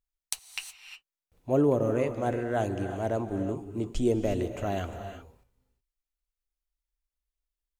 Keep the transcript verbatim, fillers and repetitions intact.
moluorore mar rangi marambulu nitie mbele triangle.